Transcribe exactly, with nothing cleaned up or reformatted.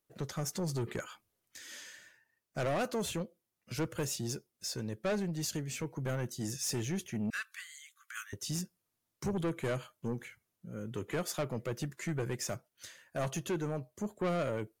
notre instance Docker. Alors attention, je précise, ce n'est pas une distribution Kubernetes, c'est juste une A P I Kubernetes pour Docker. Donc euh, Docker sera compatible Kube avec ça. Alors tu te demandes pourquoi euh,